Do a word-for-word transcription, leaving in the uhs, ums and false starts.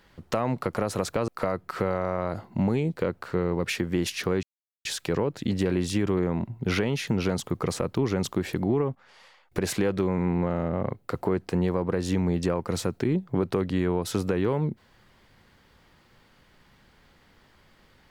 Там как раз рассказывают, как мы, как вообще весь человеческий род, идеализируем женщин, женскую красоту, женскую фигуру, преследуем какой-то невообразимый идеал красоты, в итоге его создаем.